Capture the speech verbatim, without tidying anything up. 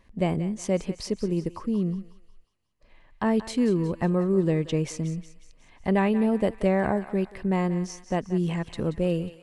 Then said Hypsipyle the queen, I too am a ruler, Jason, and I know that there are great commands that we have to obey.